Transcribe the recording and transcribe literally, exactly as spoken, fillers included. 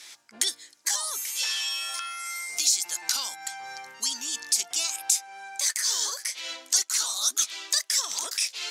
G cog! This is the cog we need to get. The cog? The cog? The cog?